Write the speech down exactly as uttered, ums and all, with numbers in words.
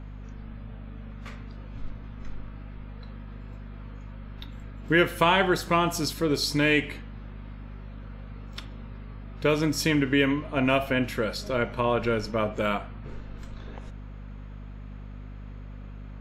We have five responses for the snake. Doesn't seem to be enough interest. I apologize about that.